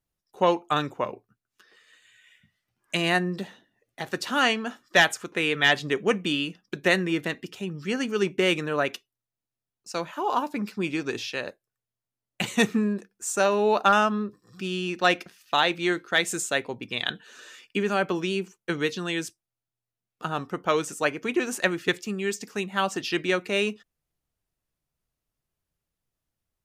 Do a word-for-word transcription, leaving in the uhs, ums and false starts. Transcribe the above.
quote unquote. And at the time, that's what they imagined it would be. But then the event became really, really big. And they're like, so how often can we do this shit? And so um, the like five-year crisis cycle began. Even though I believe originally it was um, proposed as like, if we do this every fifteen years to clean house, it should be okay.